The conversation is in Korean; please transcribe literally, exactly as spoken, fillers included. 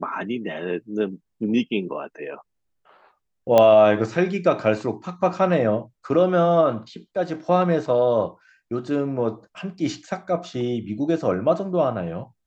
많이 내는 분위기인 것 같아요. 와, 이거 살기가 갈수록 팍팍하네요. 그러면 팁까지 포함해서 요즘 뭐 한 끼 식사값이 미국에서 얼마 정도 하나요?